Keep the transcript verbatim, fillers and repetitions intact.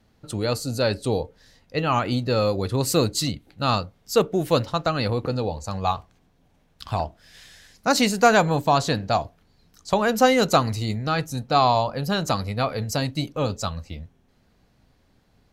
主要是在做 N R E 的委托设计，那这部分它当然也会跟着往上拉。好，那其实大家有没有发现到，从 M 三十一 的涨停，那一直到 M 三十 的涨停到 M 三十一 第二涨停，